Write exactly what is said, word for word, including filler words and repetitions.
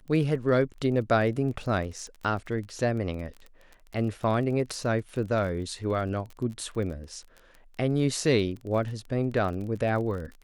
We had roped in a bathing place after examining it and finding it safe for those who are not good swimmers, and you see what has been done with our work.